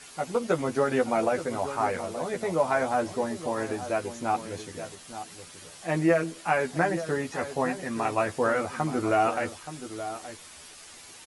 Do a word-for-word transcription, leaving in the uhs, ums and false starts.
I've lived the majority of my life in Ohio. The only thing Ohio has going for it is that it's not Michigan. And yet, I've managed to reach a point in my life where, alhamdulillah, I